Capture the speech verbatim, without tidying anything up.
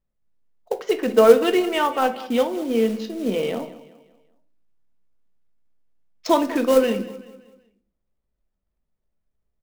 혹시 그 널그리며가 기억 니은 춤이에요? 저는 그거를